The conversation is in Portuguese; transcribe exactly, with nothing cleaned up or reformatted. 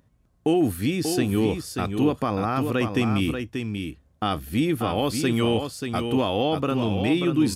Ouvi, Senhor, a tua palavra e temi. Aviva, ó Senhor, a tua obra no meio dos